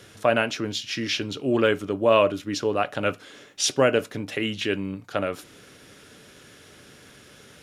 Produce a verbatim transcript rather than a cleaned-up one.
financial institutions all over the world as we saw that kind of spread of contagion kind of